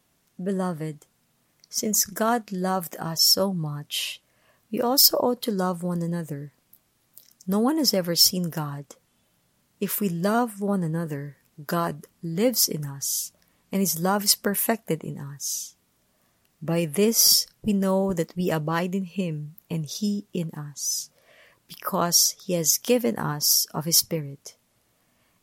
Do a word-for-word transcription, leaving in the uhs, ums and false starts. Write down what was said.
Beloved, since God loved us so much, we also ought to love one another. No one has ever seen God. If we love one another, God lives in us, and His love is perfected in us. By this we know that we abide in Him, and He in us, because He has given us of His Spirit.